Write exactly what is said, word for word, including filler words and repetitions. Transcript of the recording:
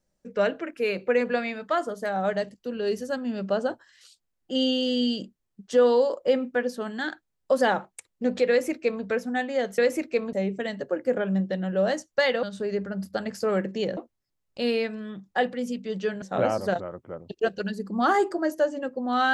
virtual, porque, por ejemplo, a mí me pasa, o sea, ahora que tú lo dices, a mí me pasa, y yo en persona, o sea, no quiero decir que mi personalidad, quiero decir que me sea diferente porque realmente no lo es, pero no soy de pronto tan extrovertida. ¿No? Em, al principio yo no, ¿sabes? O Claro, sea, claro, claro. de pronto no soy como, ay, ¿cómo estás? Sino como,